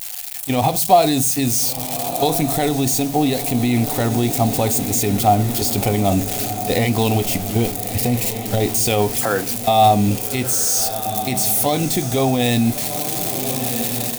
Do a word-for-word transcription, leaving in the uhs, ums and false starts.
you know, HubSpot is is both incredibly simple, yet can be incredibly complex at the same time, just depending on the angle in which you do it, I think, right? So um, it's it's fun to go in